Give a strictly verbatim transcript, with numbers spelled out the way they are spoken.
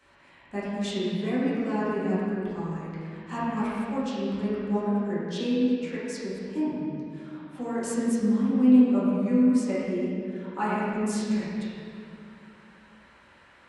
that he should very gladly have complied, had not Fortune played one of her jade tricks with him. For since my winning of you, said he, I have been stripped